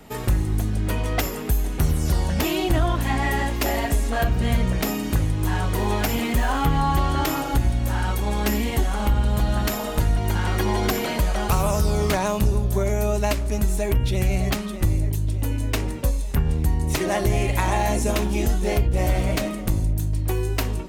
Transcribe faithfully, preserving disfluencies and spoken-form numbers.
Ain't no half-ass loving. I want it all. I want it all. I want it all. All around the world I've been searching till I laid eyes on you, baby.